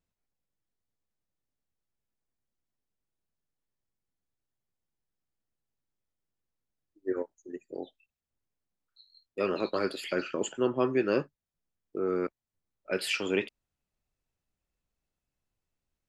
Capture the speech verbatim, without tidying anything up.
Ja, finde ich auch. Ja, und dann hat man halt das Fleisch rausgenommen, haben wir, ne? Äh, als es schon so richtig